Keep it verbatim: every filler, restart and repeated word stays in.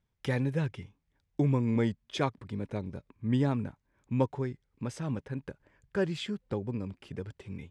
ꯀꯦꯅꯗꯥꯒꯤ ꯎꯃꯪ ꯃꯩ ꯆꯥꯛꯄꯒꯤ ꯃꯇꯥꯡꯗ ꯃꯤꯌꯥꯝꯅ ꯃꯈꯣꯏ ꯃꯁꯥ ꯃꯊꯟꯇ ꯀꯔꯤꯁꯨ ꯇꯧꯕ ꯉꯝꯈꯤꯗꯕ ꯊꯦꯡꯅꯩ꯫